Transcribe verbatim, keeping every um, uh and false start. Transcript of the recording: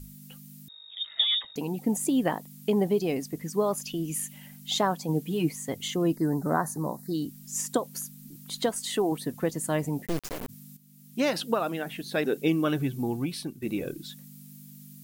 And you can see that in the videos, because whilst he's shouting abuse at Shoigu and Gerasimov, he stops just short of criticising Putin. Yes, well, I mean, I should say that in one of his more recent videos,